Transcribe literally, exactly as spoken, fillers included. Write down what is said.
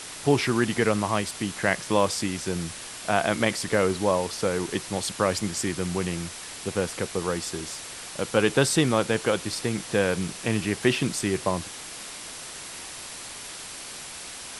Porsche really good on the high-speed tracks last season uh, at Mexico as well, so it's not surprising to see them winning the first couple of races. Uh, but it does seem like they've got a distinct um, energy efficiency advantage.